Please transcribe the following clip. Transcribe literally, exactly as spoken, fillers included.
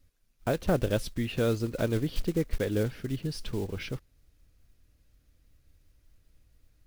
Alte Adressbücher sind eine wichtige Quelle für die historische